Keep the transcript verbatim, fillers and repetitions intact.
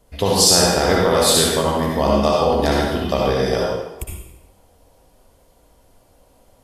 Etortza eta erreparazio ekonomikoan dago oinarrituta lege hau.